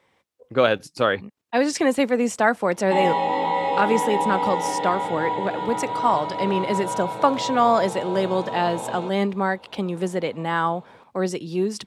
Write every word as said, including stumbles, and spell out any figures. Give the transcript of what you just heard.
Go ahead. Sorry. I was just going to say, for these star forts, are they... Obviously, it's not called Starfort. What's it called? I mean, is it still functional? Is it labeled as a landmark? Can you visit it now? Or is it used